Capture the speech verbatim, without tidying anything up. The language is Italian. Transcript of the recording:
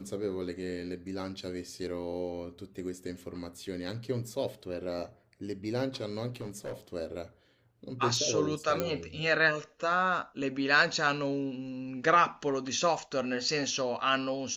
consapevole che le bilance avessero tutte queste informazioni, anche un software, le bilance hanno anche un software, non pensavo questa Assolutamente, cosa. in realtà le bilance hanno un grappolo di software, nel senso hanno un